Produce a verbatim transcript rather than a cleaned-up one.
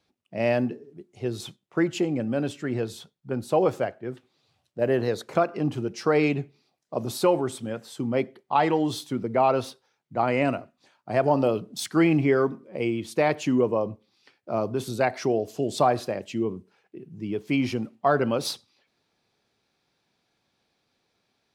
And his preaching and ministry has been so effective that it has cut into the trade of the silversmiths who make idols to the goddess Diana. I have on the screen here a statue of a, uh, this is actual full-size statue of the Ephesian Artemis.